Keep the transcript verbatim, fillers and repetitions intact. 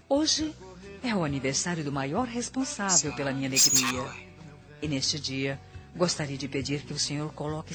Hoje é o aniversário do maior responsável pela minha alegria. E neste dia, gostaria de pedir que o senhor coloque